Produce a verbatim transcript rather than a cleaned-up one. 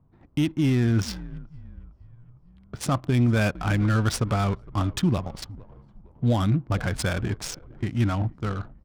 it is something that I'm nervous about on two levels. One, like I said, it's, you know, they're